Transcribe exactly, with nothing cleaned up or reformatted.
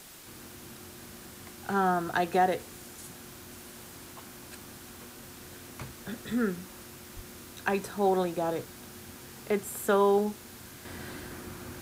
Um, I got it. I totally got it. It's so